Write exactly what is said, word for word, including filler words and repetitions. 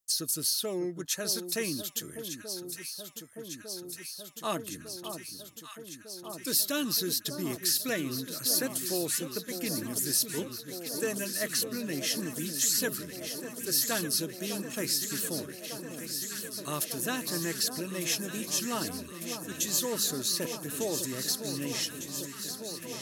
of the soul which has attained to it. Argument. The stanzas to be explained are set forth at the beginning of this book, then an explanation of each severally, the stanza being placed before it. After that, an explanation of each line, which is also set before the explanation.